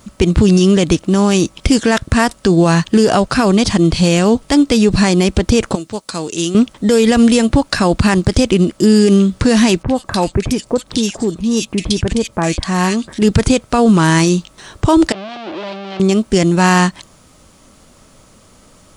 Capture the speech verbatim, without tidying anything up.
เป็นผู้หญิงและเด็กน้อยถูกลักพาตัวหรือเอาเข้าในทันแถวตั้งแต่อยู่ภายในประเทศของพวกเขาเองโดยลำเลียงพวกเขาผ่านประเทศอื่นๆเพื่อให้พวกเขาไปถูกกดขี่ขูดรีดอยู่ที่ประเทศปลายทางหรือประเทศเป้าหมายพร้อมกันยังเตือนว่า